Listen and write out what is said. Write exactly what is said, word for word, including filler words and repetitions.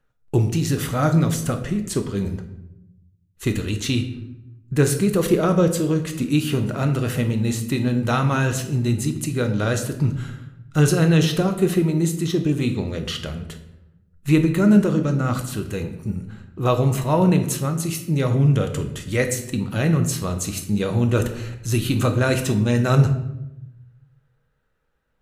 um diese Fragen aufs Tapet zu bringen. Federici: Das geht auf die Arbeit zurück, die ich und andere Feministinnen damals in den siebzigern leisteten, als eine starke feministische Bewegung entstand. Wir begannen darüber nachzudenken, warum Frauen im zwanzigsten Jahrhundert und jetzt im einundzwanzigsten Jahrhundert sich im Vergleich zu Männern